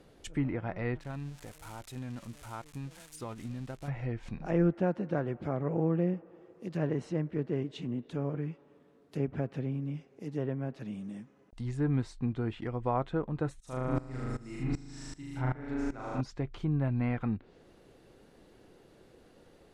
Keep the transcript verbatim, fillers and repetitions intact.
Das Spiel ihrer Eltern, der Patinnen und Paten, soll ihnen dabei helfen. Aiutate dalle parole e dall'esempio dei genitori, dei padrini e delle madrine. Diese müssten durch ihre Worte und das Zeugnis ihres Lebens die Fackel des Glaubens der Kinder nähren.